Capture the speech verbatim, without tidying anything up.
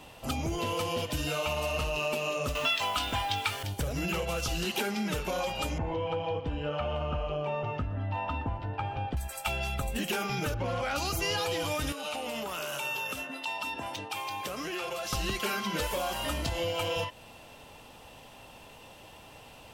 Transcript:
Muobia Kanyo bachiken mepa Muobia Iken mepa Welusi ya digonyu kumwa Kanyo bachiken mepa Muobia